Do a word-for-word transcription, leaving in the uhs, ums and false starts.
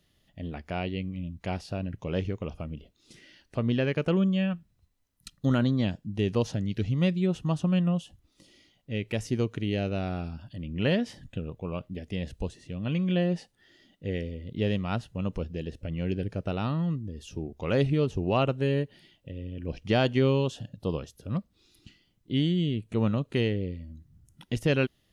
en la calle, en, en casa, en el colegio, con la familia. Familia de Cataluña, una niña de dos añitos y medios, más o menos, eh, que ha sido criada en inglés, que ya tiene exposición al inglés, eh, y además, bueno, pues del español y del catalán, de su colegio, de su guarde, eh, los yayos, todo esto, ¿no? Y que bueno, que este era